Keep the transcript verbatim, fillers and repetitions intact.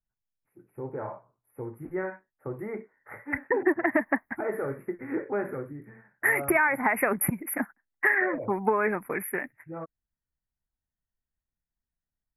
手表、手机呀，手机，拍手机，问手机，呃、第二台手机是吧？不不不是。